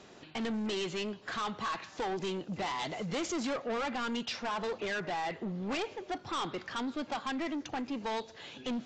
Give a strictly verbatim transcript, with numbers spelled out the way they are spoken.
An amazing compact folding bed. This is your Origami travel air bed with the pump. It comes with one hundred twenty volt in